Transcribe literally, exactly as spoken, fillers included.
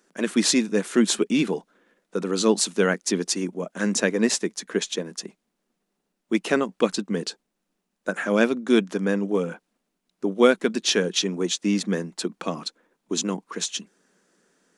And if we see that their fruits were evil, that the results of their activity were antagonistic to Christianity, we cannot but admit that however good the men were, the work of the church in which these men took part was not Christian.